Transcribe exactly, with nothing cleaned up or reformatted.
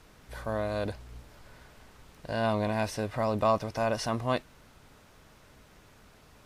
Pred. Uh, I'm gonna have to probably bother with that at some point.